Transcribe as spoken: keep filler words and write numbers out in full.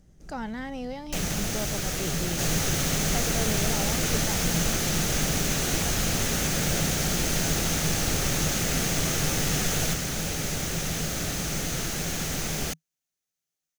ก่อนหน้านี้ก็ยังเห็นเป็นตัวปกติดีแต่ตัวนี้เราว่าคือแบบ